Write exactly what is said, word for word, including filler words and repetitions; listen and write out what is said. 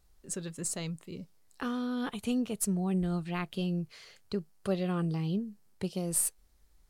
sort of the same for you? Uh, I think it's more nerve-wracking to put it online because